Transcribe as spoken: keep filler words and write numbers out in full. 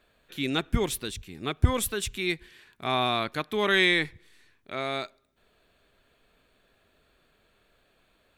Такие наперсточки, наперсточки, которые